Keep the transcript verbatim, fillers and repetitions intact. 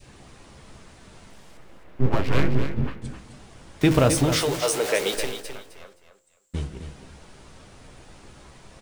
Ты прослушал ознакомительный.